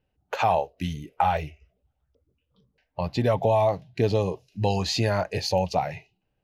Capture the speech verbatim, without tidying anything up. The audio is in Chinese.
靠比爱。哦，这条歌叫做无声的所在。